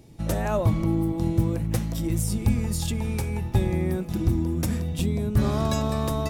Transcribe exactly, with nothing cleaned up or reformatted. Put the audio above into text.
É o amor que existe dentro de nós.